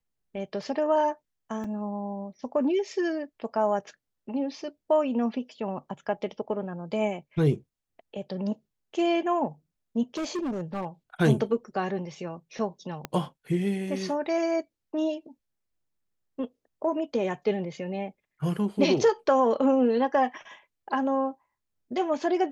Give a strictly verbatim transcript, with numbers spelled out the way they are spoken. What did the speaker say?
えっと、それは、あのーそこニュースとかを扱ニュースっぽいノンフィクションを扱ってるところなので、はい。えっと、日経の、日経新聞のはい。フォントブックがあるんですよ。表記の。あ、で、へえ、それに、んを見てやってるんですよね。なるほで、ちど。ょっと、うん、なんか、あの、でもそれが